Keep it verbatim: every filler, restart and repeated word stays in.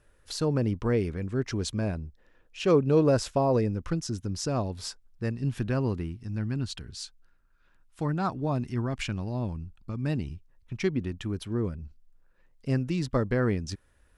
So many brave and virtuous men showed no less folly in the princes themselves than infidelity in their ministers. For not one eruption alone, but many, contributed to its ruin. And these barbarians